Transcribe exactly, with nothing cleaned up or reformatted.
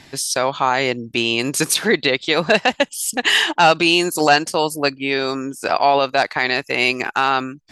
is so high in beans. It's ridiculous. Uh, beans, lentils, legumes, all of that kind of thing. Um,